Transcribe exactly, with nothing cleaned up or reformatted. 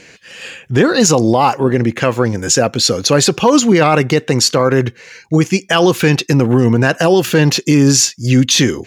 There is a lot we're going to be covering in this episode, so I suppose we ought to get things started with the elephant in the room, and that elephant is U two.